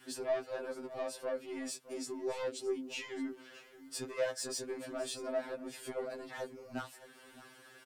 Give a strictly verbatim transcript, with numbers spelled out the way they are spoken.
that I've had over the past five years is largely due to the access of information that I had with Phil, and it had nothing,